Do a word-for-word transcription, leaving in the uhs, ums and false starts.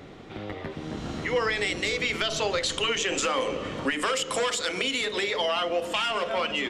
You are in a Navy vessel exclusion zone. Reverse course immediately or I will fire upon you.